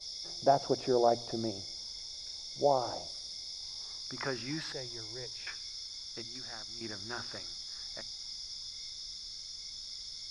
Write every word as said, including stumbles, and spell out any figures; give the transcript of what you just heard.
That's what you're like to me. Why? Because you say you're rich and you have need of nothing.